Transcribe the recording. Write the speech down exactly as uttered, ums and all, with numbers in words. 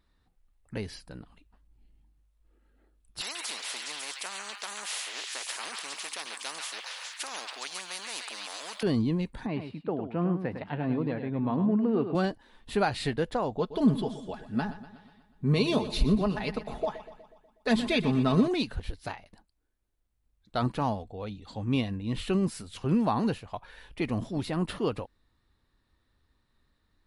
类似的能力。仅仅是因为张牙当时在长平之战的当时，赵国因为内部矛盾，因为派系斗争，再加上有点这个盲目乐观，是吧？使得赵国动作缓慢，没有秦国来得快。但是这种能力可是在的。当赵国以后面临生死存亡的时候，这种互相掣肘